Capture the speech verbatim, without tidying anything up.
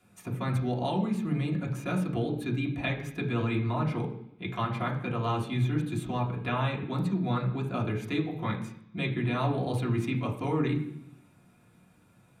The funds will always remain accessible to the Peg Stability Module, a contract that allows users to swap D A I one-to-one with other stablecoins. MakerDAO will also receive authority